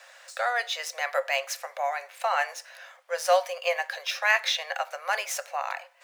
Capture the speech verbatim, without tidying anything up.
discourages member banks from borrowing funds, resulting in a contraction of the money supply.